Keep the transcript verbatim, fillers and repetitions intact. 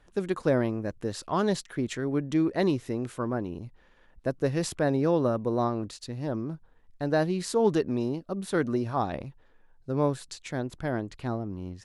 of declaring that this honest creature would do anything for money, that the Hispaniola belonged to him, and that he sold it me absurdly high, the most transparent calumnies.